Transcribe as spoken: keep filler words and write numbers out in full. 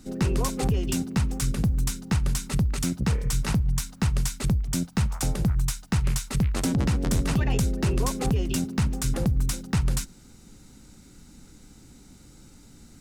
Tengo piedrito. Por ahí tengo piedrito.